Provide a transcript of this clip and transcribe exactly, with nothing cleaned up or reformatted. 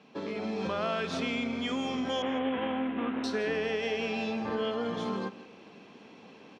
Imagine um mundo sem anjo.